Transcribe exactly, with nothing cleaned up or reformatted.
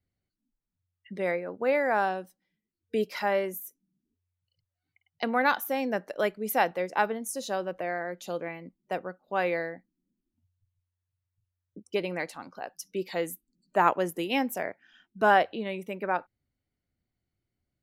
very aware of, because, and we're not saying that, like we said, there's evidence to show that there are children that require getting their tongue clipped because that was the answer. But, you know, you think about